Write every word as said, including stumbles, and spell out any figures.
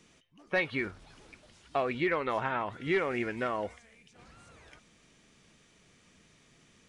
Thank you. Oh, you don't know how. You don't even know.